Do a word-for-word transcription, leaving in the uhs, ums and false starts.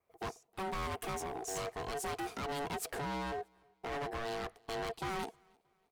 and the cousins. Exactly. It's like, I mean, it's cool. When we're growing up, and like, you know,